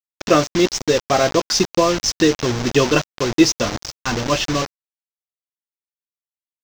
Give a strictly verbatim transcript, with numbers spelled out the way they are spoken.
transmits the paradoxical state of the geographical distance and emotional